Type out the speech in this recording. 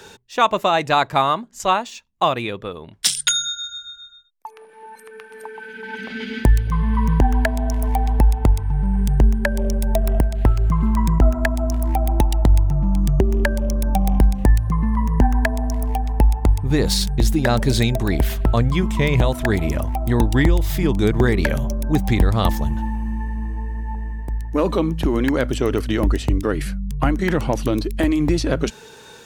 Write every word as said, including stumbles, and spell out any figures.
Shopify.com slash audioboom. This is the Alkazine Brief on U K Health Radio, your real feel-good radio, with Peter Hofland. Welcome to a new episode of the Alkazine Brief. I'm Peter Hofland, and in this episode...